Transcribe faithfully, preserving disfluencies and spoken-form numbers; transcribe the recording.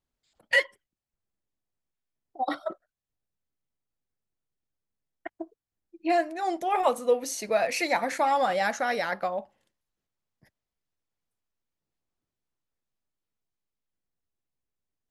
你看用多少次都不习惯，是牙刷吗？牙刷、牙膏。